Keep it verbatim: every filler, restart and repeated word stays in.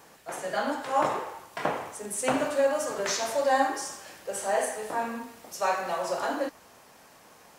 Was wir dann noch brauchen, sind Single Traverse oder Shuffle Dams. Das heißt, wir fangen zwar genauso an mit